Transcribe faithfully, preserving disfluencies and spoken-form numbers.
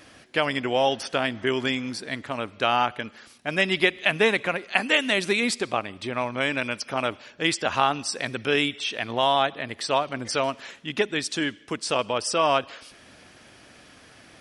going into old stained buildings and kind of dark, and, and then you get, and then it kind of, and then there's the Easter Bunny, do you know what I mean? And it's kind of Easter hunts and the beach and light and excitement and so on. You get these two put side by side.